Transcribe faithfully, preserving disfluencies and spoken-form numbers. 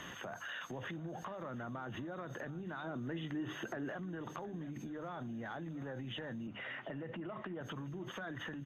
وفي مقارنة مع زيارة أمين عام مجلس الأمن القومي الإيراني علي لاريجاني التي لقيت ردود فعل سلبية